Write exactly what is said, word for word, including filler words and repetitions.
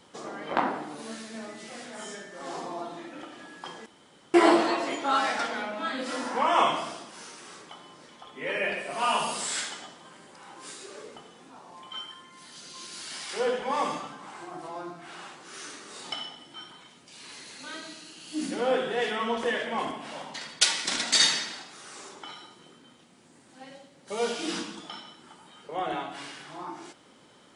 Good, come on. Come on, good, yeah, you're almost there, come on. Push. Come on now.